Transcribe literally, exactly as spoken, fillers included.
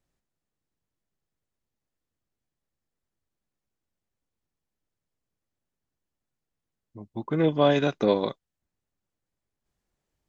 僕の場合だと、